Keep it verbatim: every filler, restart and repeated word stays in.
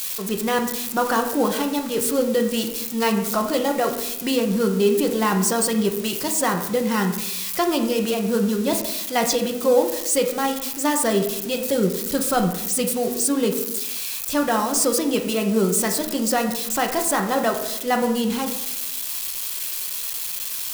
Ở Việt Nam, báo cáo của hai mươi lăm địa phương, đơn vị, ngành có người lao động bị ảnh hưởng đến việc làm do doanh nghiệp bị cắt giảm đơn hàng. Các ngành nghề bị ảnh hưởng nhiều nhất là chế biến gỗ, dệt may, da giày, điện tử, thực phẩm, dịch vụ, du lịch. Theo đó, số doanh nghiệp bị ảnh hưởng sản xuất kinh doanh phải cắt giảm lao động là một nghìn hai trăm